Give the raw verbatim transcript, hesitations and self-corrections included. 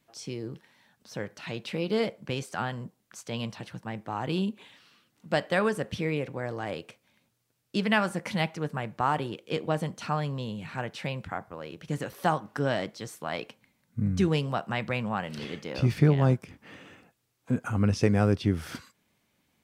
to sort of titrate it based on staying in touch with my body. But there was a period where like, even I was connected with my body, it wasn't telling me how to train properly because it felt good just like mm. doing what my brain wanted me to do. Do you feel you know? like, I'm going to say now that you've